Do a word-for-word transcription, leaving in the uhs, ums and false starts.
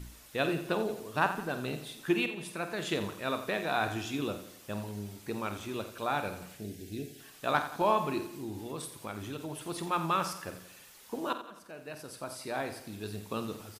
ela então rapidamente cria um estratagema. Ela pega a argila, é uma, tem uma argila clara no fundo do rio, ela cobre o rosto com a argila como se fosse uma máscara, como uma máscara dessas faciais que de vez em quando as